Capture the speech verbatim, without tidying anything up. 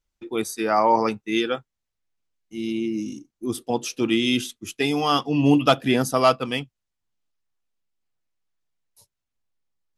conhecer a orla inteira e os pontos turísticos. Tem uma, um mundo da criança lá também.